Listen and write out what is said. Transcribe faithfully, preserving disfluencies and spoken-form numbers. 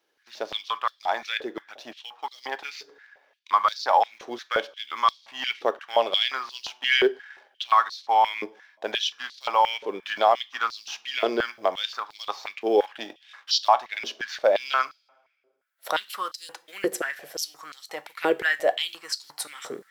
nicht, dass am Sonntag eine einseitige Partie vorprogrammiert ist. Man weiß ja auch, im Fußball spielt immer viele Faktoren rein in so ein Spiel. Tagesform, dann der Spielverlauf und Dynamik, die dann so ein Spiel annimmt. Man weiß ja auch immer, dass dann Tore auch die Statik eines Spiels verändern. Frankfurt wird ohne Zweifel versuchen, nach der Pokalpleite einiges gut zu machen.